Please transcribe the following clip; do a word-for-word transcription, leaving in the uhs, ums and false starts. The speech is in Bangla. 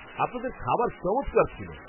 আপনাদের খাবার চমৎকার ছিল।